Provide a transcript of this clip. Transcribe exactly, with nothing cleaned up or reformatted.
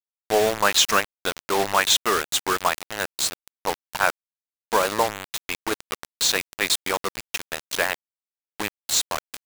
All my strength and all my spirits were in my hands and held paddle, for I longed to be with her in a safe place beyond the reach of man's anger. Wind smart